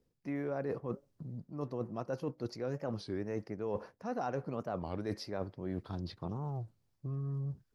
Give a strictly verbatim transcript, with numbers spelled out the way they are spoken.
っていうあれほのとまたちょっと違うかもしれないけど、ただ歩くのとはまるで違うという感じかな。うん。